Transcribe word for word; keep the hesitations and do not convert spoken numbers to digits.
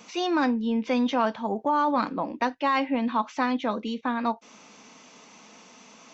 斯文現正在土瓜灣龍德街勸學生早啲返屋